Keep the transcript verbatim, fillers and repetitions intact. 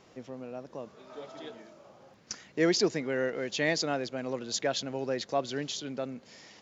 from another club. Yeah, we still think we're, we're a chance. I know there's been a lot of discussion of all these clubs are interested and done